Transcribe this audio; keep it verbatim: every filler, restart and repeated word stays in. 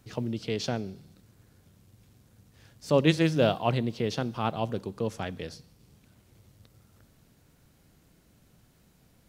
communication. So this is the authentication part of the Google Firebase.